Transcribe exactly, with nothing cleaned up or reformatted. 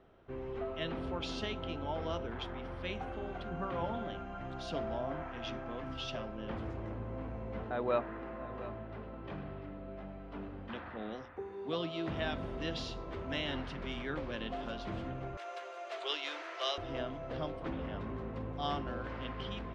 and forsaking all others, be faithful to her only, so long as you both shall live. I will. I will. Nicole, will you have this man to be your wedded husband? Will you love him, comfort him, honor, and keep